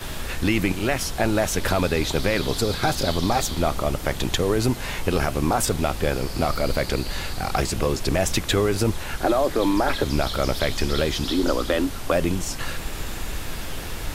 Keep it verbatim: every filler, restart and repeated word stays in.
leaving less and less accommodation available. So it has to have a massive knock-on effect on tourism. It'll have a massive knock-on knock-on effect on, uh, I suppose, domestic tourism, and also a massive knock-on effect in relation to, you know, events, weddings.